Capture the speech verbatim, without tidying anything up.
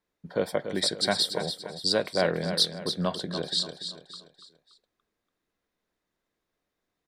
Perfectly successful, Z variants would not exist.